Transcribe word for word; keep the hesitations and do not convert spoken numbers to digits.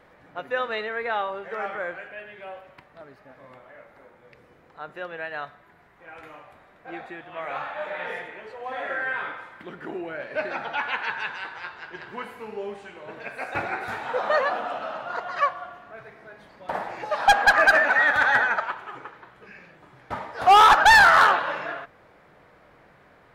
I'm filming. Here we go. Who's going first? I bet you go. Nobody's going. I'm filming right now. Yeah, I'll go. YouTube tomorrow. Look away. It puts the lotion on.